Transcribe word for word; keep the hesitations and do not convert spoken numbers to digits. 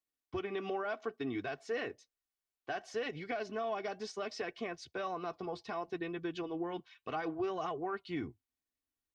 putting in more effort than you. That's it. That's it. You guys know I got dyslexia. I can't spell. I'm not the most talented individual in the world, but I will outwork you.